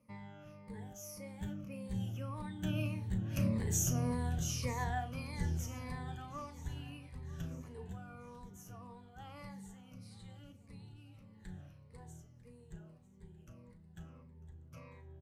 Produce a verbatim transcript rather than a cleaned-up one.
Blessed be your name, the sun shining down on me when the world's all as it should be. Blessed be your name.